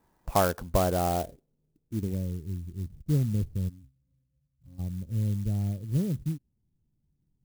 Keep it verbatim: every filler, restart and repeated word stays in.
park, but uh, either way, is, is still missing. Um, and uh, Lance, he,